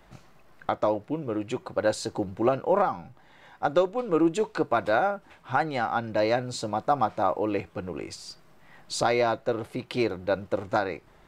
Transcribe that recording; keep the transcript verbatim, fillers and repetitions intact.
ataupun merujuk kepada sekumpulan orang, ataupun merujuk kepada hanya andaian semata-mata oleh penulis. Saya terfikir dan tertarik